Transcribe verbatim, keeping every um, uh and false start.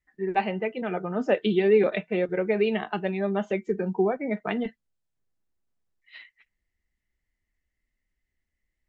la gente aquí no la conoce. Y yo digo, es que yo creo que Dina ha tenido más éxito en Cuba que en España.